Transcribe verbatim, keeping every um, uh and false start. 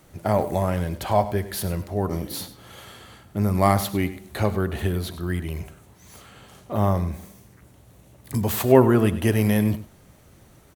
outline and topics and importance. And then last week covered his greeting. Um, before really getting in